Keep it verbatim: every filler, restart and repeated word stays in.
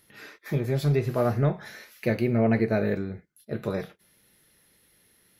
Elecciones anticipadas no, que aquí me van a quitar el, el poder.